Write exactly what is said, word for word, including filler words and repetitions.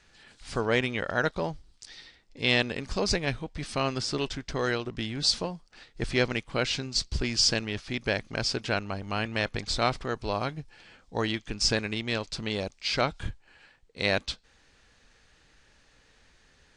for writing your article. And in closing, I hope you found this little tutorial to be useful. If you have any questions, please send me a feedback message on my mind mapping software blog, or you can send an email to me at chuck at